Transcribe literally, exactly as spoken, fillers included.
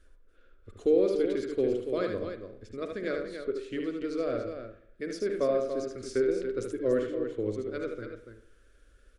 A cause which is called final is nothing else but human desire, insofar as it is considered as the original cause of anything.